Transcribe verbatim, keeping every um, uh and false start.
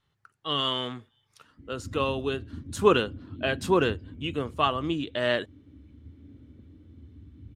Um, let's go with Twitter. At Twitter, you can follow me at